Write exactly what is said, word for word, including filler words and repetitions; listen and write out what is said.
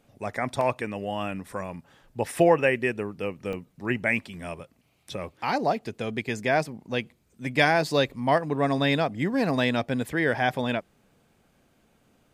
Like I'm talking the one from before they did the the, the rebanking of it. So I liked it though because guys like the guys like Martin would run a lane up. You ran a lane up into three or half a lane up.